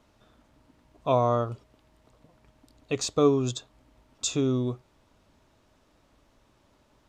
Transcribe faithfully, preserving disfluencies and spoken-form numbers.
are exposed to